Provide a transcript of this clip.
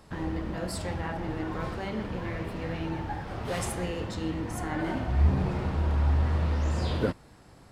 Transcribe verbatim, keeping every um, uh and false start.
on Nostrand Avenue in Brooklyn, interviewing Wesley Jean Simon.